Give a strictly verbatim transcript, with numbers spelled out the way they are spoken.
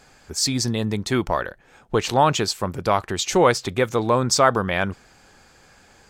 the season-ending two-parter, which launches from the Doctor's choice to give the lone Cyberman